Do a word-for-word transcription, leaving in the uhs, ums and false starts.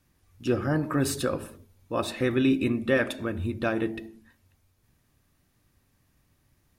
Johann Christoph was heavily in debt when he died at